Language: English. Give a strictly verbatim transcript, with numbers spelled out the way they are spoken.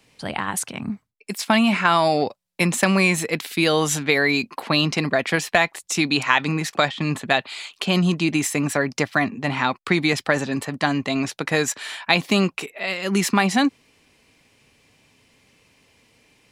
like asking. It's funny how in some ways it feels very quaint in retrospect to be having these questions about can he do these things that are different than how previous presidents have done things, because I think, at least my sense,